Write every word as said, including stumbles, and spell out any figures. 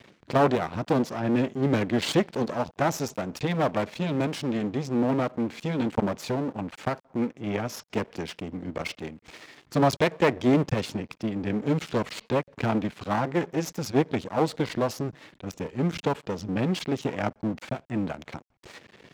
Claudia hat uns eine E-Mail geschickt und auch das ist ein Thema bei vielen Menschen, die in diesen Monaten vielen Informationen und Fakten eher skeptisch gegenüberstehen. Zum Aspekt der Gentechnik, die in dem Impfstoff steckt, kam die Frage, ist es wirklich ausgeschlossen, dass der Impfstoff das menschliche Erbgut verändern kann?